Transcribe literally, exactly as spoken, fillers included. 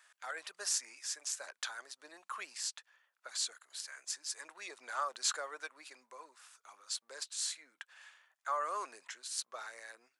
Our intimacy since that time has been increased by circumstances, and we have now discovered that we can both of us best suit our own interests by an